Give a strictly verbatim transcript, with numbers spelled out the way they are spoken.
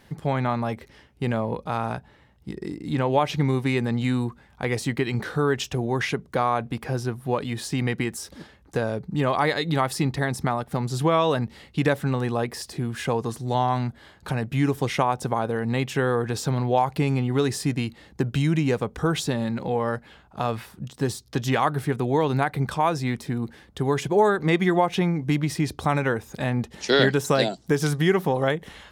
point on like, you know, uh, you, you know, watching a movie and then you, I guess you get encouraged to worship God because of what you see. Maybe it's the, you know, I, you know, I've seen Terrence Malick films as well, and he definitely likes to show those long, kind of beautiful shots of either nature or just someone walking, and you really see the the beauty of a person or of this the geography of the world, and that can cause you to to worship. Or maybe you're watching B B C's Planet Earth, and sure, you're just like, yeah. this is beautiful, right?